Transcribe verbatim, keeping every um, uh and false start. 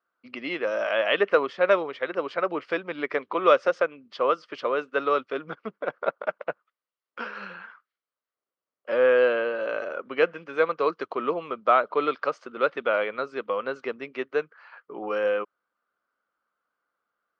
الجديدة ع عيلة أبو شنب ومش عيلة أبو شنب، والفيلم اللي كان كلّه أساسًا شواذ في شواذ ده اللي هو الفيلم آآ بجد أنت زي ما أنت قُلت كلّهم من بع كل الcast دلوقتي بقى ناس بقوا ناس جامدين جدًا و